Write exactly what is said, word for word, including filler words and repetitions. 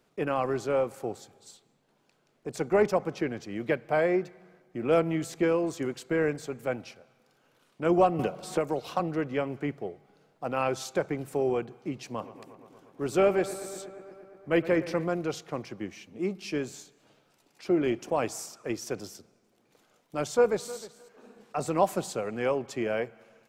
in our reserve forces. It's a great opportunity. You get paid, you learn new skills, you experience adventure. No wonder several hundred young people are now stepping forward each month. Reservists make a tremendous contribution. Each is truly twice a citizen. Now, service as an officer in the old T A